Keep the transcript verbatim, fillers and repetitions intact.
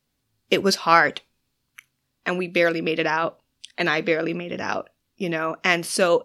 it was hard, and we barely made it out, and I barely made it out, you know? And so